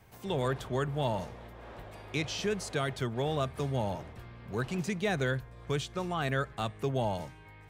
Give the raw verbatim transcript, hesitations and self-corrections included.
floor toward wall. It should start to roll up the wall. Working together, push the liner up the wall.